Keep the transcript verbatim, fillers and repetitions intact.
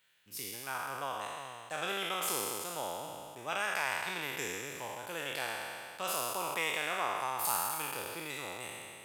สิ่งต่างๆรอบๆแหละแต่มันมีบางส่วนสมองหรือว่าร่างกายที่มันยังตื่นของมันก็เลยมีการผสมปนเปกันระหว่างความฝันที่มันเกิดขึ้นในสมองเนี่ย